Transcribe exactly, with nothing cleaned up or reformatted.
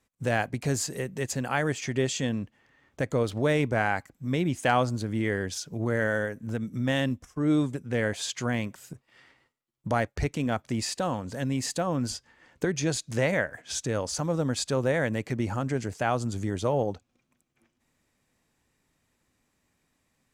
that, because it, it's an Irish tradition that goes way back, maybe thousands of years, where the men proved their strength by picking up these stones. And these stones, they're just there still. Some of them are still there, and they could be hundreds or thousands of years old.